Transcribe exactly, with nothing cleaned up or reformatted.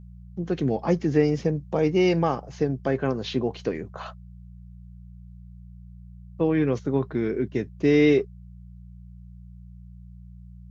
その時も相手全員先輩で、まあ先輩からのしごきというか、そういうのをすごく受けて、